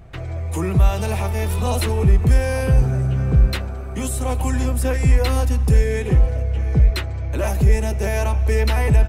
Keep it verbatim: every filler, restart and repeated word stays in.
كل معنى الحقيقة خلاص ولي بيه يسرى كل يوم سيئات الديلي الحكينا داير ربي معي